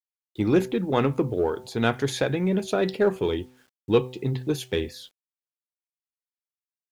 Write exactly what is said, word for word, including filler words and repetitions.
He lifted one of the boards and after setting it aside carefully, looked into the space.